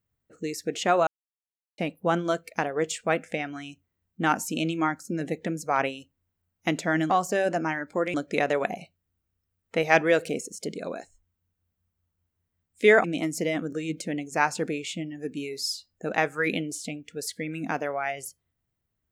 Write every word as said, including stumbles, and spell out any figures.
Police would show up, take one look at a rich white family, not see any marks on the victim's body, and turn and also that my reporting looked the other way. They had real cases to deal with. Fear in the incident would lead to an exacerbation of abuse, though every instinct was screaming otherwise.